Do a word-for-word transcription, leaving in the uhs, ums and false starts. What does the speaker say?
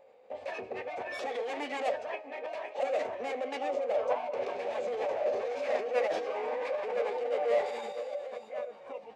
Hold on, let me get up. Hold on, let me get up. I see that.